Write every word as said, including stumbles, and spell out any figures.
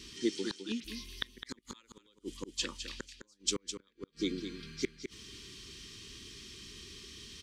people happy and become part of the local culture. That's why I enjoy working here.